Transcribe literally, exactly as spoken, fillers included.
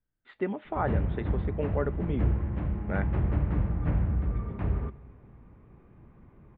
o sistema falha. Não sei se você concorda comigo, né?